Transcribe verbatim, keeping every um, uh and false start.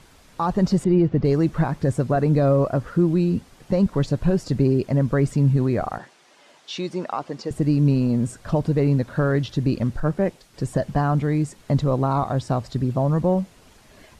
Authenticity is the daily practice of letting go of who we think we're supposed to be and embracing who we are. Choosing authenticity means cultivating the courage to be imperfect, to set boundaries, and to allow ourselves to be vulnerable.